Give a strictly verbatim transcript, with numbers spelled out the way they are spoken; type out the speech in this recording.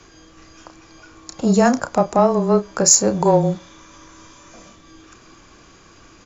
янг попал в кс гоу